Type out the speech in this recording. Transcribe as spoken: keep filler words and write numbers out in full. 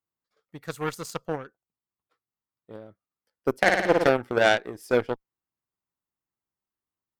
Because where's the support? Yeah. The technical term for that is social